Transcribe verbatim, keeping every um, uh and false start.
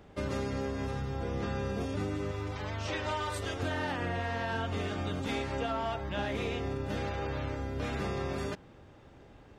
She lost a man in the deep dark night.